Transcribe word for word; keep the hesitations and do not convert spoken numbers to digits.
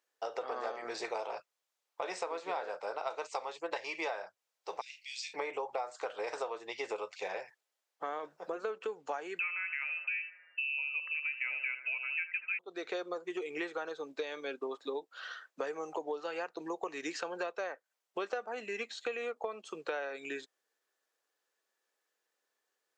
तो पंजाबी म्यूजिक आ रहा है और ये समझ में आ जाता है ना। अगर समझ में नहीं भी आया तो भाई म्यूजिक में ही लोग डांस कर रहे हैं, समझने की जरूरत क्या है। हाँ मतलब जो वाइब तो देखे, मतलब कि जो इंग्लिश गाने सुनते हैं मेरे दोस्त लोग, भाई मैं उनको बोलता हूँ यार तुम लोग को लिरिक्स समझ आता है? बोलता है भाई लिरिक्स के लिए कौन सुनता है इंग्लिश।